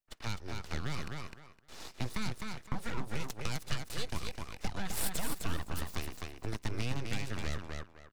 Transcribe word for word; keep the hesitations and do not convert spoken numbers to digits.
In fact, over a week after the people, there were still three of us with the main invasion road